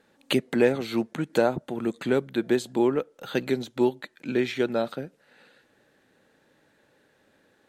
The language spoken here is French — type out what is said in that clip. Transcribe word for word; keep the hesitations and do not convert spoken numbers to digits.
Kepler joue plus tard pour le club de baseball Regensburg Legionäre.